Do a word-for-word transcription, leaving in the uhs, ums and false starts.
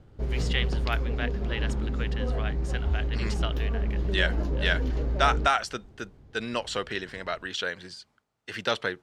Reece James is right wing back, played Azpilicueta as right centre back. They need to start doing that again. Yeah, yeah. yeah. That that's the, the the not so appealing thing about Reece James is if he does play